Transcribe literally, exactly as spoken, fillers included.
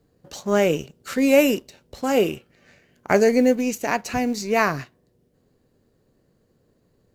play, create, play. Are there going to be sad times? Yeah.